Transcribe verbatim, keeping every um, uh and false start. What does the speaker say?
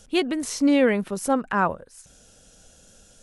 He had been sneering for some hours.